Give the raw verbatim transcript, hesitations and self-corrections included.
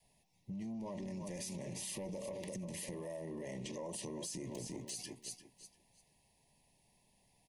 New model investments further up in the Ferrari range also received a boost.